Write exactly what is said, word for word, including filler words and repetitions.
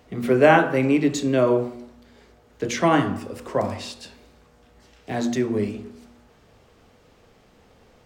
And for that, they needed to know the triumph of Christ, as do we.